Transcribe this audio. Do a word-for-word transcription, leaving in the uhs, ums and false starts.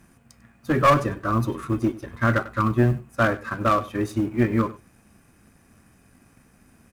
最高检党组书记、检察长张军在谈到学习运用